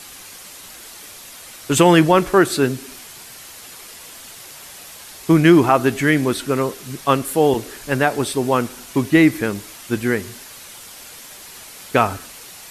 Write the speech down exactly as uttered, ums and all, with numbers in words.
There's only one person who knew how the dream was going to unfold, and that was the one who gave him the dream, God.